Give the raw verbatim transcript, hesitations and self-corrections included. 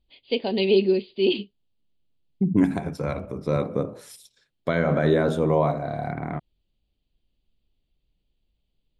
secondo i miei gusti. Eh, certo, certo. Poi vabbè, io solo